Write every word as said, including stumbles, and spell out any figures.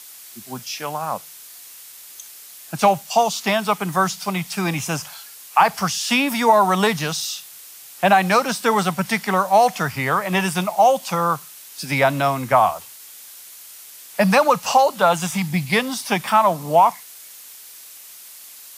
People would chill out. And so Paul stands up in verse twenty-two and he says, I perceive you are religious, and I noticed there was a particular altar here, and it is an altar to the unknown God. And then what Paul does is he begins to kind of walk